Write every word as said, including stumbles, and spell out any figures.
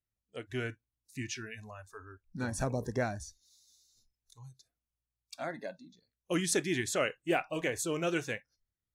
a good future in line for her. Nice. How about the guys? Go ahead. I already got D J. Oh, you said D J. Sorry. Yeah. Okay. So another thing.